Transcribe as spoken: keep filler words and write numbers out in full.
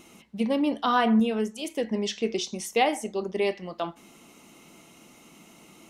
Витамин А не воздействует на межклеточные связи, благодаря этому там